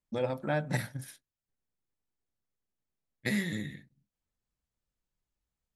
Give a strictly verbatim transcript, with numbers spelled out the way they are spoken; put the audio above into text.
No la plata.